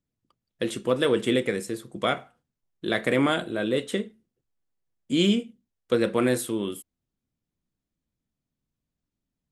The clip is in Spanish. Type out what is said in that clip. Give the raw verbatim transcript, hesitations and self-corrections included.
el chipotle o el chile que desees ocupar, la crema, la leche y pues le pones sus